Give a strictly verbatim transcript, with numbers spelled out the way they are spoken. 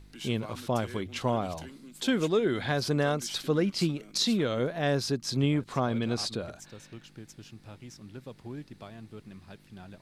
in a five-week trial. Tuvalu has announced Feleti Tio as its new Prime Minister.